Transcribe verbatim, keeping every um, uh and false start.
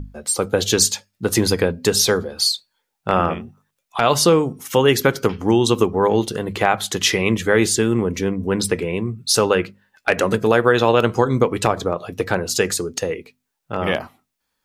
That's like that's just that seems like a disservice. Um, mm-hmm. I also fully expect the rules of the world in Caps to change very soon when June wins the game. So like I don't think the library is all that important, but we talked about like the kind of stakes it would take. Um, yeah.